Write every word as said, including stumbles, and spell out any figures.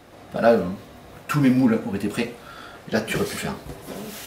Voilà, euh, tous mes moules là, auraient été prêts. Et là, tu aurais pu faire.